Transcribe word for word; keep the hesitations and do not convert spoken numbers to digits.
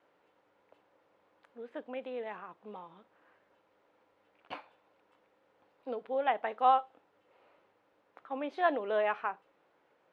รู้สึกไม่ดีเลยค่ะคุณหมอหนูพูดอะไรไปก็เขาไม่เชื่อหนูเลยอะค่ะ